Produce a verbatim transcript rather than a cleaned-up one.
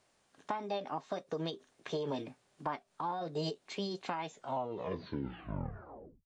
Fan then offered to make payment, but all the three tries all answered.